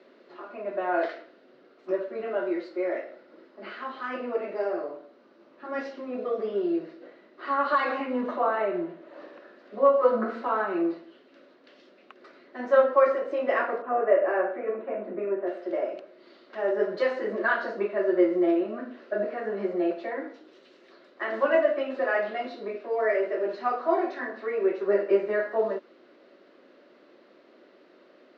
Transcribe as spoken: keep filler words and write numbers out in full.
talking about the freedom of your spirit. And how high do you want to go? How much can you believe? How high can you climb? What will you find? And so, of course, it seemed apropos that uh, Freedom came to be with us today. Because of just his, not just because of his name, but because of his nature. And one of the things that I've mentioned before is that when Telcona turned three, which is their full